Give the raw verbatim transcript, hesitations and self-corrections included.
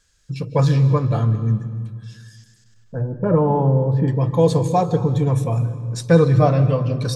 Ho quasi cinquanta anni, quindi. Eh, però sì, qualcosa ho fatto e continuo a fare. Spero di fare anche oggi, anche